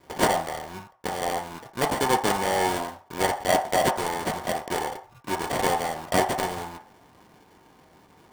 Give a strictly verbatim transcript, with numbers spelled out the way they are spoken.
Um, and make sure that they know what that product is and how to get it, either stored on iTunes